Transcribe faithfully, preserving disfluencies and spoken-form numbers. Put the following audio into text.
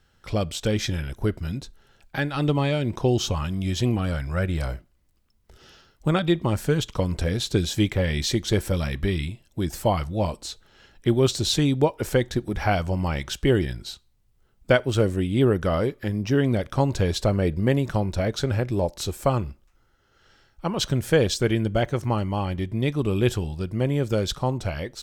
club station and equipment, and under my own call sign using my own radio. When I did my first contest as V K A six F L A B with five watts, it was to see what effect it would have on my experience. That was over a year ago, and during that contest I made many contacts and had lots of fun. I must confess that in the back of my mind it niggled a little that many of those contacts